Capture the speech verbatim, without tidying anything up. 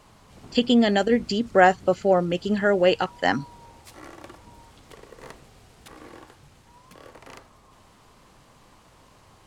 taking another deep breath before making her way up them.